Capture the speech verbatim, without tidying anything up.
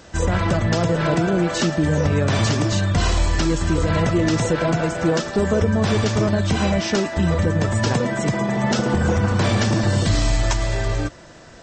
Sata Mladen Marinović i Biljana Jovićević. Vijesti za nedjelju sedamnaesti oktobar možete pronaći na našoj internet stranici.